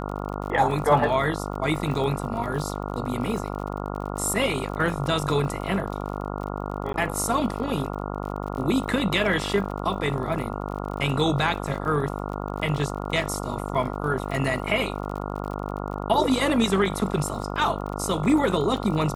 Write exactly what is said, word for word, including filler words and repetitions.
Yeah, going go to ahead. Mars, why do you think going to Mars will be amazing? Say Earth does go into anarchy. Mm-hmm. At some point, we could get our ship up and running and go back to Earth and just get stuff from Earth. And then, hey, all the enemies already took themselves out. So we were the lucky ones